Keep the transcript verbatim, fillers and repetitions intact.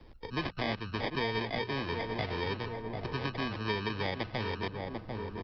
This part of the story I always narrate, because it is really rather horrible.